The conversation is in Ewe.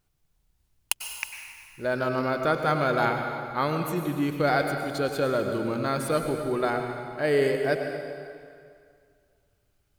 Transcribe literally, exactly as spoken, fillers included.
Le nɔnɔmetata me la, aŋutiɖiɖi ƒe atikutsetse le dome na seƒoƒo la eye et